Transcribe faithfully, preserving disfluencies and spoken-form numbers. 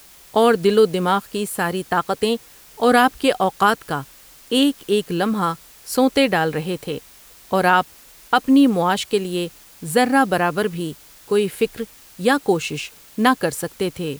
اور دل و دماغ کی ساری طاقتیں اور آپ کے اوقات کا ایک ایک لمحہ سونتے ڈال رہے تھے اور آپ اپنی معاش کے لیے ذرہ برابر بھی کوئی فکر یا کوشش نہ کر سکتے تھے۔